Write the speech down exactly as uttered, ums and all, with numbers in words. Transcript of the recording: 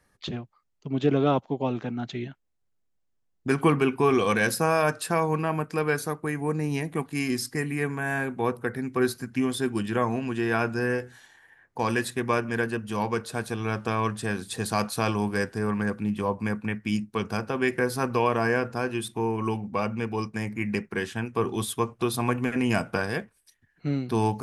अच्छे हो, तो मुझे लगा आपको कॉल करना चाहिए। बिल्कुल बिल्कुल। और ऐसा अच्छा होना मतलब ऐसा कोई वो नहीं है, क्योंकि इसके लिए मैं बहुत कठिन परिस्थितियों से गुजरा हूँ। मुझे याद है कॉलेज के बाद मेरा जब जॉब अच्छा चल रहा था और छः छः सात साल हो गए थे और मैं अपनी जॉब में अपने पीक पर था, तब एक ऐसा दौर आया था जिसको लोग बाद में बोलते हैं कि डिप्रेशन, पर उस वक्त तो समझ में नहीं आता है। हम्म। तो